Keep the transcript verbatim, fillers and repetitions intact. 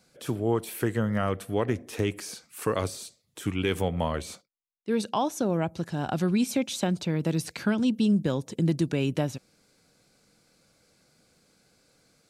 towards figuring out what it takes for us to live on Mars. There is also a replica of a research center that is currently being built in the Dubai desert.